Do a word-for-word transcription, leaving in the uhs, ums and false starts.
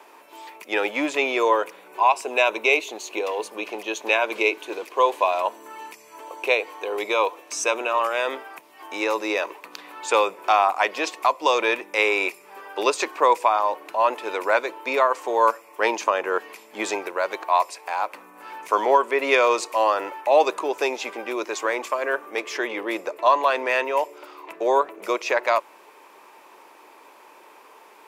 You know, using your awesome navigation skills, we can just navigate to the profile. Okay, there we go, seven L R M, E L D M. So uh, I just uploaded a ballistic profile onto the Revic B R four rangefinder using the Revic Ops app. For more videos on all the cool things you can do with this rangefinder, make sure you read the online manual or go check out